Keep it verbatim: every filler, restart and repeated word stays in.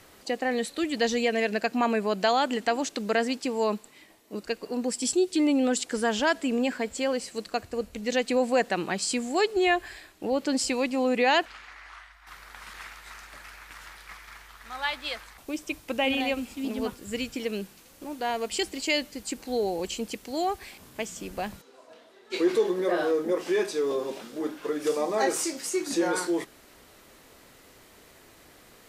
Театральную студию, даже я, наверное, как мама его отдала для того, чтобы развить его. Вот как он был стеснительный, немножечко зажатый, и мне хотелось вот как-то вот поддержать его в этом. А сегодня, вот он сегодня лауреат. Молодец. Кустик подарили вот, зрителям. Ну да, вообще встречают тепло, очень тепло. Спасибо. По итогу мер, да. мероприятия будет проведен анализ всеми службами.